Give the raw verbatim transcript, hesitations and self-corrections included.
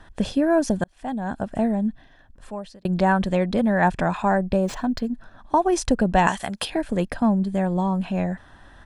The heroes of the Fena of Erin, before sitting down to their dinner after a hard day's hunting, always took a bath and carefully combed their long hair.